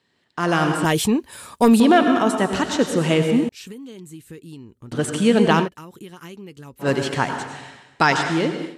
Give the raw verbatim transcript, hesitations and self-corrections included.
Alarmzeichen. Um jemandem aus der Patsche zu helfen, schwindeln Sie für ihn und riskieren damit auch Ihre eigene Glaubwürdigkeit. Beispiel: